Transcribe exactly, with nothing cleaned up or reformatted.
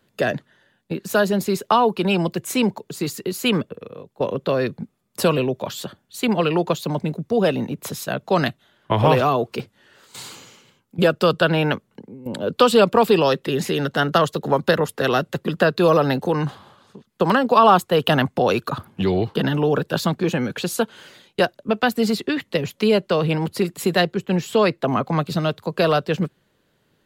käyn. Niin sai sen siis auki niin, mutta SIM, siis SIM toi, se oli lukossa. SIM oli lukossa, mutta niin kuin puhelin itsessään, kone Aha. oli auki. Ja tuota niin, tosiaan profiloitiin siinä tämän taustakuvan perusteella, että kyllä täytyy olla niin kuin tuommoinen niin kuin ala-asteikäinen poika, Joo. kenen luuri tässä on kysymyksessä. Ja mä päästin siis yhteystietoihin, mutta sitä ei pystynyt soittamaan, kun mäkin sanoin, että kokeillaan, että jos me